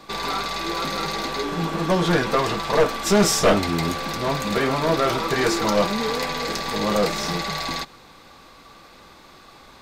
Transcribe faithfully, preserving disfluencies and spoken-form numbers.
Продолжение того же процесса, mm-hmm. но бревно даже треснуло в раз.